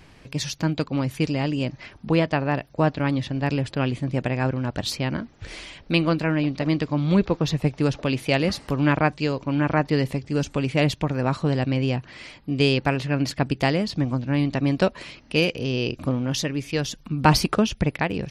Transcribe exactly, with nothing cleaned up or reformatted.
que eso es tanto como decirle a alguien voy a tardar cuatro años en darle esto la licencia para que abra una persiana. Me he encontrado en un ayuntamiento con muy pocos efectivos policiales, por una ratio, con una ratio de efectivos policiales por debajo de la media de para las grandes capitales. Me encontré en un ayuntamiento que eh, con unos servicios básicos precarios.